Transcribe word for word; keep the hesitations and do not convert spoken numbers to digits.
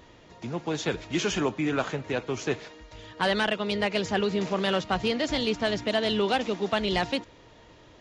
Y no puede ser. Y eso se lo pide la gente a todos ustedes. Además, recomienda que el Salud informe a los pacientes en lista de espera del lugar que ocupan y la fecha.